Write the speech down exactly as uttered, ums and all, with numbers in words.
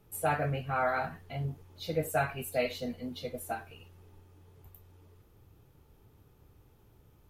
Sagamihara and Chigasaki Station in Chigasaki.